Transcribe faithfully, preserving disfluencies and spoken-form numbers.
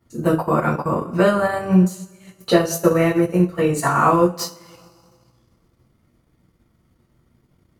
the quote-unquote villains, just the way everything plays out.